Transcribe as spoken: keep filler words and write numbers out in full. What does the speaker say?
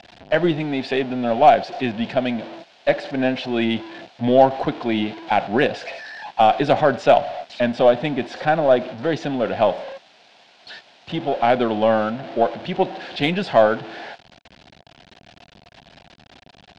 everything they've saved in their lives is becoming exponentially more quickly at risk, uh, is a hard sell. And so I think it's kind of like, it's very similar to health. People either learn, or people, change is hard.